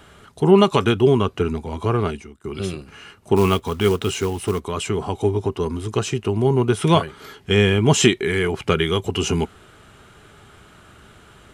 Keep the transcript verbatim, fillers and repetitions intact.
コロナ禍でどうなっているのかわからない状況です、うん、コロナ禍で私はおそらく足を運ぶことは難しいと思うのですが、はい、えー、もし、えー、お二人が今年も